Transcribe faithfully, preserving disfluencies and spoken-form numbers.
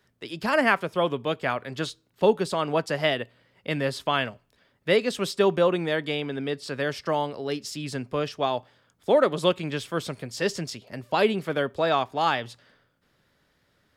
that you kind of have to throw the book out and just focus on what's ahead in this final. Vegas was still building their game in the midst of their strong late-season push, while Florida was looking just for some consistency and fighting for their playoff lives.